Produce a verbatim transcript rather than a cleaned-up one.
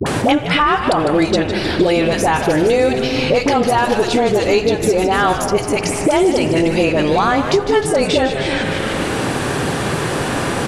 impact on the region. Later this afternoon, it comes after the transit agency announced it's extending the New Haven line to Penn Station